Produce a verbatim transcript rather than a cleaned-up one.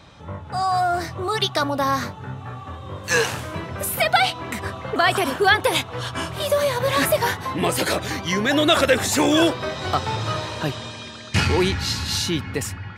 うーん、無理かもだ。先輩、バイタル不安定。ひどい油汗が。まさか夢の中で負傷を？あ、はい、おいしいです。